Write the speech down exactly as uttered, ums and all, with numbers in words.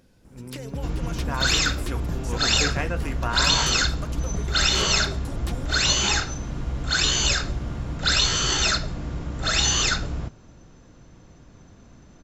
ดาวเขียวกูผมเคยใช้แต่สีฟ้า